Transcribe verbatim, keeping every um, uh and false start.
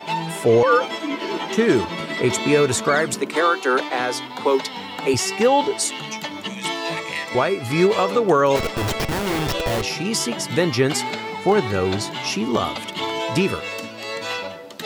four, two. H B O describes the character as, quote, a skilled white view of the world as she seeks vengeance for those she loved. Deaver.